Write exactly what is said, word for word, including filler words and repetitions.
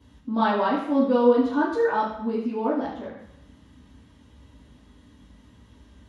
My wife will go and hunt her up with your letter."